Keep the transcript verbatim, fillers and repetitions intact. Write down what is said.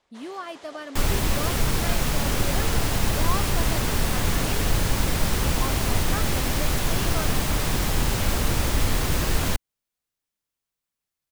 यो आइतबार मैले